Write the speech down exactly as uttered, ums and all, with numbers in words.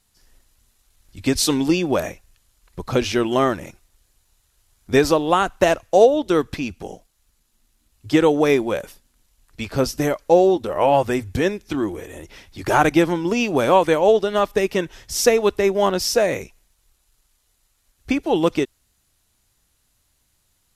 You get some leeway because you're learning. There's a lot that older people get away with because they're older. Oh, they've been through it, and you got to give them leeway. Oh, they're old enough they can say what they want to say. People look at